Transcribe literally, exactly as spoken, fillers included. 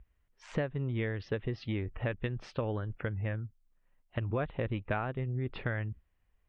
Seven years of his youth had been stolen from him, and what had he got in return?